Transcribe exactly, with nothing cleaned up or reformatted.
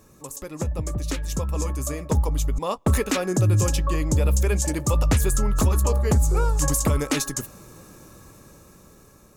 Was Battle Rap, damit ich endlich mal paar Leute sehen, doch komm ich mit Ma. Red rein in deine deutsche Gegend, ja, da fährt dir die Worte, als wärst du ein Kreuzworträtsel. Du bist keine echte Gefahr.